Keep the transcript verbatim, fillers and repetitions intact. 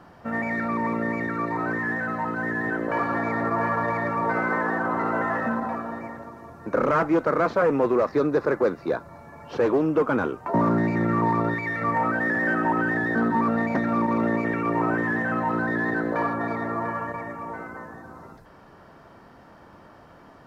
Radio Terrassa en modulación de frecuencia. Segundo canal.